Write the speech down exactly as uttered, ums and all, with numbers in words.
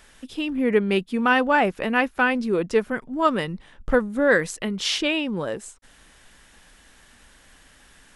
I came here to make you my wife, and I find you a different woman, perverse and shameless.